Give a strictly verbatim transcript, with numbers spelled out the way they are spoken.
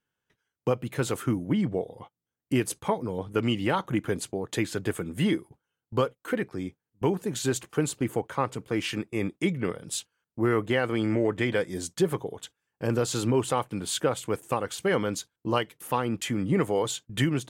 But because of who we were, its partner, the mediocrity principle, takes a different view. But critically, both exist principally for contemplation in ignorance, where gathering more data is difficult, and thus is most often discussed with thought experiments like Fine-Tuned Universe, Doomsday